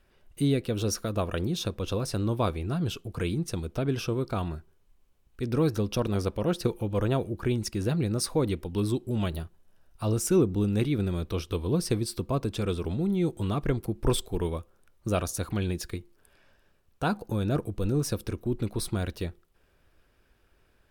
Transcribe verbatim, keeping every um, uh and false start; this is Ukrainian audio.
І, як я вже згадав раніше, почалася нова війна між українцями та більшовиками. Підрозділ чорних запорожців обороняв українські землі на сході, поблизу Уманя. Але сили були нерівними, тож довелося відступати через Румунію у напрямку Проскурова, зараз це Хмельницький. Так УНР опинилися в трикутнику смерті.